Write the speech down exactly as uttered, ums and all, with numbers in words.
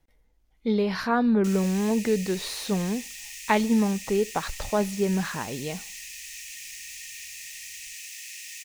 Les rames longues de sont alimentées par troisième rail.